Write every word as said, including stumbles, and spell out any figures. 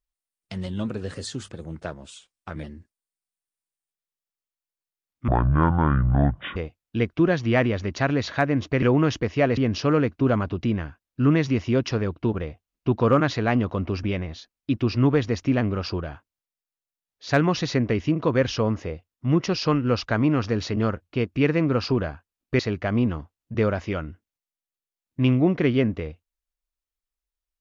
En el nombre de Jesús preguntamos. Amén. Mañana y noche. Lecturas diarias de Charles Haddon Spurgeon uno especiales y en solo lectura matutina. Lunes dieciocho de octubre. Tú coronas el año con tus bienes, y tus nubes destilan grosura. Salmo sesenta y cinco verso once. Muchos son los caminos del Señor, que pierden grosura, pues el camino, de oración. Ningún creyente,